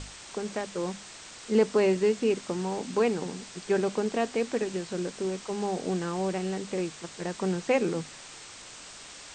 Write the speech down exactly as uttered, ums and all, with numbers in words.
contrató, le puedes decir como, bueno, yo lo contraté, pero yo solo tuve como una hora en la entrevista para conocerlo.